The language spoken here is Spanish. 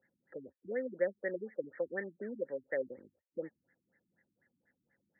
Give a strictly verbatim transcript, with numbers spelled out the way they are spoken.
from a strange destination for unbeatable savings. From